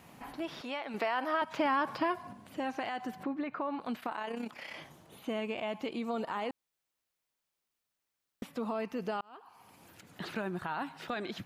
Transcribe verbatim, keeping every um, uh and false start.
Herzlich hier im Bernhard-Theater, sehr verehrtes Publikum und vor allem sehr geehrte Yvonne Eis. Bist du heute da? Ich freue mich auch. Ich freue mich.